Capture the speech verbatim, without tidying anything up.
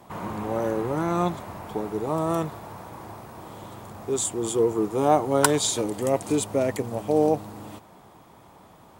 Wire around, plug it on. This was over that way, so drop this back in the hole.